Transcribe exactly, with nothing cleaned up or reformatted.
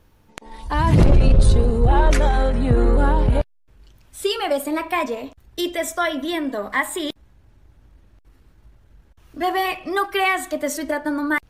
I hate you, I love you, I hate... Si me ves en la calle y te estoy viendo así, bebé, no creas que te estoy tratando mal.